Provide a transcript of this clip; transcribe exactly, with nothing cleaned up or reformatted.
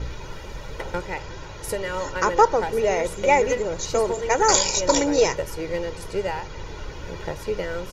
Okay. So now I'm а папа гуляет, я видела, что он сказал, что мне. So you're gonna just do that and press you down.